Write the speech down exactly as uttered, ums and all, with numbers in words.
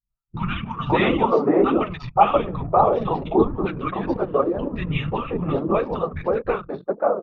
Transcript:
Con algunos de ellos ha participado en concursos y convocatorias, obteniendo algunos puestos destacados.